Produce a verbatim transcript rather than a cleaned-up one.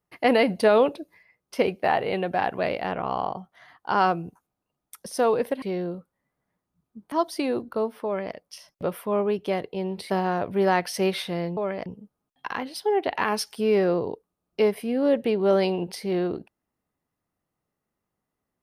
And I don't take that in a bad way at all. Um, so if it to helps you, go for it. Before we get into the relaxation for it, I just wanted to ask you if you would be willing to